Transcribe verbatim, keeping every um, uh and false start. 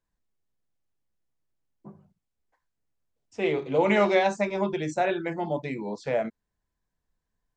Sí, lo único que hacen es utilizar el mismo motivo, o sea,